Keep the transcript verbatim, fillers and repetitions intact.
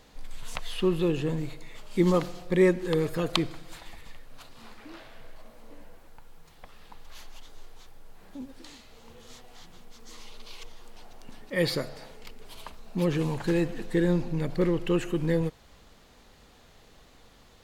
suzdržanih. Ima pred, kakvi E sad, možemo krenuti na prvu točku dnevnog